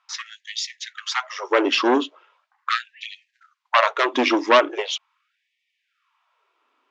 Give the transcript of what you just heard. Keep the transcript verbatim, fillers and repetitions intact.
C'est c'est comme ça que je vois les choses. Voilà, quand je vois les